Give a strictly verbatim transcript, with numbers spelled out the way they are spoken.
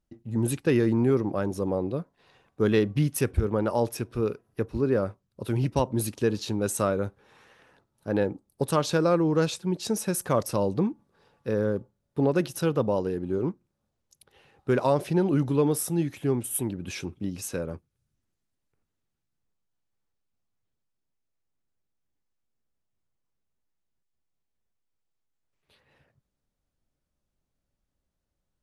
Müzik de yayınlıyorum aynı zamanda. Böyle beat yapıyorum, hani altyapı yapılır ya. Atıyorum hip hop müzikler için vesaire. Hani o tarz şeylerle uğraştığım için ses kartı aldım. Ee, Buna da gitarı da bağlayabiliyorum. Böyle amfinin uygulamasını yüklüyormuşsun gibi düşün bilgisayara.